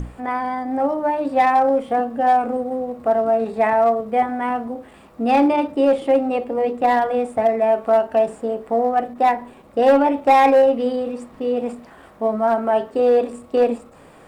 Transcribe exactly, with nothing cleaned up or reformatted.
Nuvažiavau parvažiavau be nagų, nemetėšo, neplautelė, salę pakasė po vartelį, tie varteliai virst, virst, o mama kirst, kirst.